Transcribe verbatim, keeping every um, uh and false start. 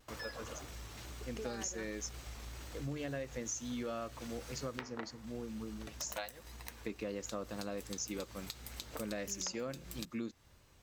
otras cosas. Entonces, claro. Muy a la defensiva, como eso a mí se me hizo muy, muy, muy extraño de que haya estado tan a la defensiva con, con la decisión, mm. incluso